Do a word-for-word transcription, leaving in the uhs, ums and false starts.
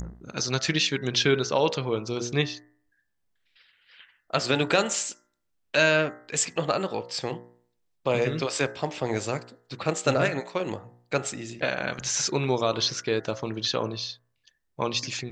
Also natürlich, ich würde mir ein schönes Auto holen, so ist nicht. Also wenn du ganz, äh, es gibt noch eine andere Option, weil du Mhm. hast ja Pumpfang gesagt, du kannst deinen Mhm. eigenen Coin machen, ganz easy. Äh, aber das ist unmoralisches Geld, davon würde ich auch nicht, auch nicht die Finger